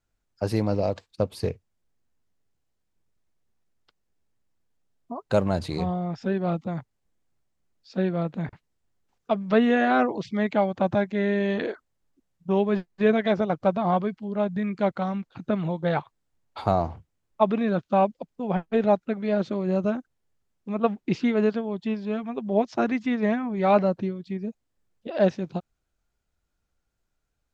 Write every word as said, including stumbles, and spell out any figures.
हंसी मजाक सबसे हाँ। करना चाहिए। हाँ, सही बात है। सही बात है। अब भाई ये यार उसमें क्या होता था कि दो बजे तक ऐसा लगता था हाँ भाई पूरा दिन का काम खत्म हो गया। हाँ। अब नहीं लगता। अब अब तो भाई रात तक भी ऐसे हो जाता है। मतलब इसी वजह से वो चीज़ जो है, मतलब बहुत सारी चीज़ें हैं वो याद आती है वो चीज़ें कि ऐसे था।